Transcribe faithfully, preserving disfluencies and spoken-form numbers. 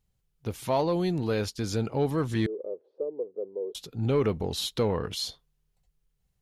The following list is an overview of some of the most notable stores.